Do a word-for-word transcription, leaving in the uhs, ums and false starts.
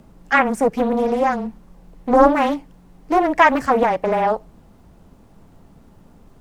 อ่านหนังสือพิมพ์วันนี้หรือยังรู้ไหมเรื่องมันกลายเป็นข่าวใหญ่ไปแล้ว